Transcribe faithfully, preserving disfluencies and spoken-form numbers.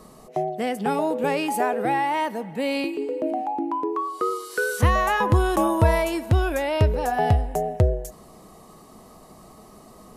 There's no place I'd rather be. I would